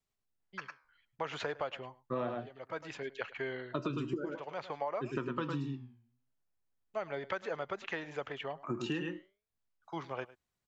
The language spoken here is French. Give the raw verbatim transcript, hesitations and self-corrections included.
Moi, je ne savais pas, tu vois. Ouais. Il me l'a pas dit, ça veut dire que. Attends, du coup, je dormais à ce moment-là. Elle t'avait pas dit. Non, elle me l'avait pas dit, elle m'a pas dit qu'elle allait les appeler, tu vois. Ok. Du coup, je me réveille.